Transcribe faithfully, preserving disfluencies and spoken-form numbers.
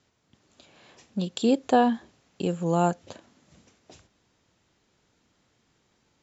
никита и влад